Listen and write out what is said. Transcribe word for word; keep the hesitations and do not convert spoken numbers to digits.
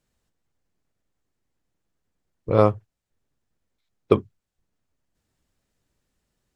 اه. طب